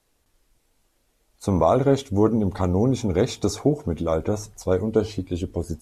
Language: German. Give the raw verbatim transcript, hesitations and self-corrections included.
Zum Wahlrecht wurden im kanonischen Recht des Hochmittelalters zwei unterschiedliche Positionen